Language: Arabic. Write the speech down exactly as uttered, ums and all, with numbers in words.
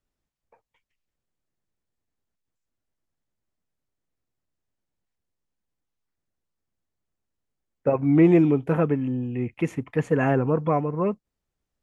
طب مين المنتخب اللي كسب كأس العالم أربع مرات